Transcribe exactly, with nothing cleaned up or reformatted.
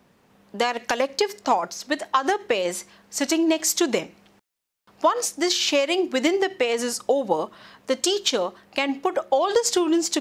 their collective thoughts with other pairs sitting next to them. Once this sharing within the pairs is over, the teacher can put all the students